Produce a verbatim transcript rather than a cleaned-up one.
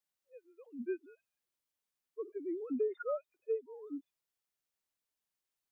He has his own business. Look at me one day across the table and